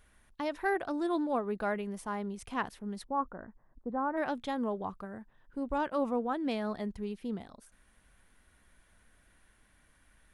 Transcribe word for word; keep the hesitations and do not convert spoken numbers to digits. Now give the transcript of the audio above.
I have heard a little more regarding the Siamese cats from Miss Walker, the daughter of General Walker, who brought over one male and three females.